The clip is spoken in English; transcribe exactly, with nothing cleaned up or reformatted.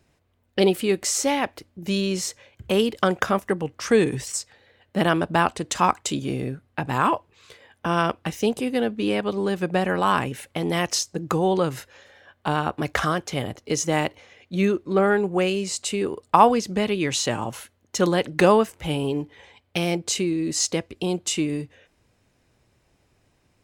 And if you accept these eight uncomfortable truths that I'm about to talk to you about, uh, I think you're going to be able to live a better life. And that's the goal of uh, my content, is that you learn ways to always better yourself, to let go of pain, and to step into